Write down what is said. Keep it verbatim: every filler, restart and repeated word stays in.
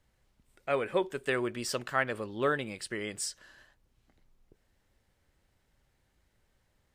I would hope that there would be some kind of a learning experience